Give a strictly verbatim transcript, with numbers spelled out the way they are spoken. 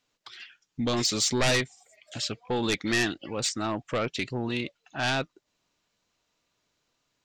Bonds's life as a public man was now practically at